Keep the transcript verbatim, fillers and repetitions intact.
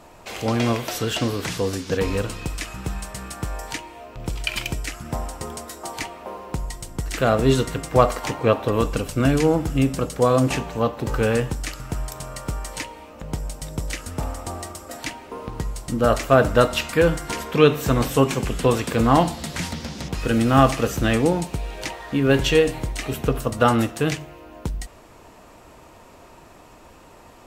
Какво има всъщност в този дрегер? Така, виждате платката, която е вътре в него и предполагам, че това тук е... Да, това е датчика. Струята се насочва по този канал, преминава през него и вече постъпват данните.